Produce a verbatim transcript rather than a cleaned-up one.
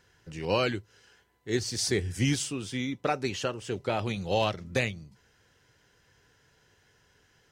de óleo, esses serviços e para deixar o seu carro em ordem.